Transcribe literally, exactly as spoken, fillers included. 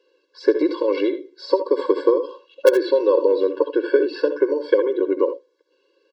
Cet étranger, sans coffre-fort, avait son or dans un portefeuille simplement fermé de ruban.